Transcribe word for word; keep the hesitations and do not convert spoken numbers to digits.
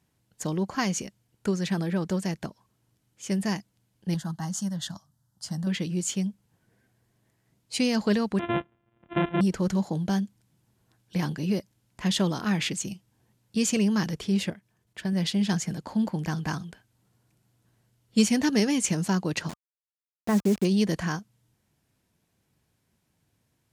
走路快些，肚子上的肉都在抖。现在那双白皙的手全都是淤青，血液回流不一坨坨红斑。两个月他瘦了二十斤，一七零码的 T 恤穿在身上显得空空荡荡的。以前他没为钱发过愁，大学学医的他